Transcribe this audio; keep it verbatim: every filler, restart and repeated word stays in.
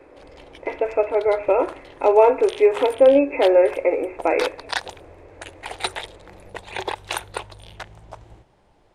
As a photographer, I want to feel constantly challenged and inspired.